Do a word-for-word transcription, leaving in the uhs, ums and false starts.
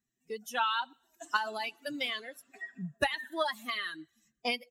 Good job. I like the manners. Bethlehem. And